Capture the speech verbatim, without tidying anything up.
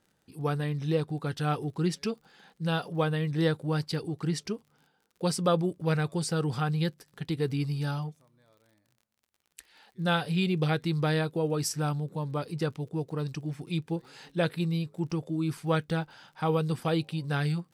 wanaendelea kukataa ukristo na wanaendelea kuacha ukristo kwa sababu wanakosa ruhaniyat katika dini yao. Na hii ni bahati mbaya kwa waislamu kwamba ijapokuwa kurani tukufu ipo lakini kuto kuifuata hawanufaiki nayo.